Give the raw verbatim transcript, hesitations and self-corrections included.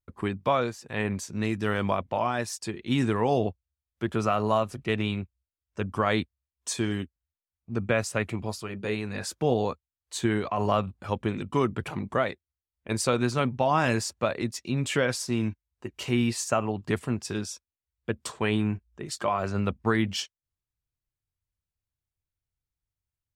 with both, and neither am I biased to either or, because I love getting the great to the best they can possibly be in their sport to I love helping the good become great. And so there's no bias, but it's interesting the key subtle differences between these guys and the bridge